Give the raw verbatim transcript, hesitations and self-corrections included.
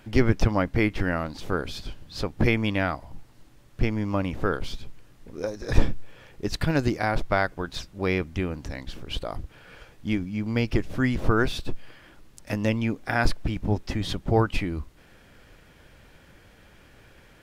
give it to my Patreons first. So pay me now. Pay me money first. It's kind of the ass backwards way of doing things for stuff. You you make it free first, and then you ask people to support you